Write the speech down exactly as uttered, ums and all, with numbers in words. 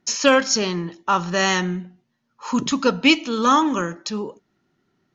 certain of them who took a bit longer to